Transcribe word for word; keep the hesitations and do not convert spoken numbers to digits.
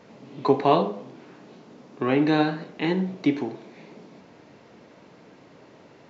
Gopal Ranga and Tipu